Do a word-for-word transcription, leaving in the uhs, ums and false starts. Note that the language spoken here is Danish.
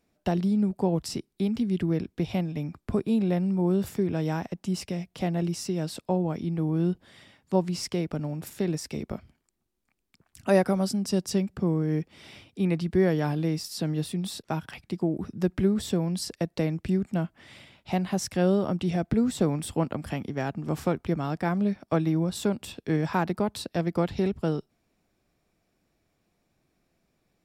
der lige nu går til individuel behandling, på en eller anden måde føler jeg, at de skal kanaliseres over i noget, hvor vi skaber nogle fællesskaber. Og jeg kommer sådan til at tænke på øh, en af de bøger, jeg har læst, som jeg synes var rigtig god. The Blue Zones af Dan Buettner. Han har skrevet om de her blue zones rundt omkring i verden, hvor folk bliver meget gamle og lever sundt, øh, har det godt, er ved godt helbred,